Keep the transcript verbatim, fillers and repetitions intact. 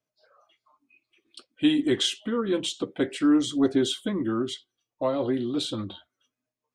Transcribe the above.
He experienced the pictures with his fingers while he listened.